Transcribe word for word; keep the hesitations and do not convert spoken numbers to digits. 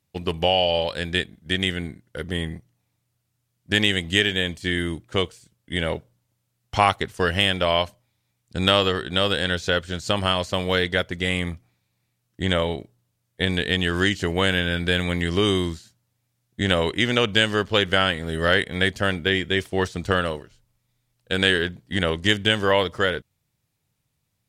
the ball and didn't, didn't even, I mean, didn't even get it into Cook's, you know, pocket for a handoff. Another another interception. Somehow, some way, got the game, you know, in in your reach of winning. And then when you lose, you know, even though Denver played valiantly, right, and they turned they they forced some turnovers, and they, you know, give Denver all the credit.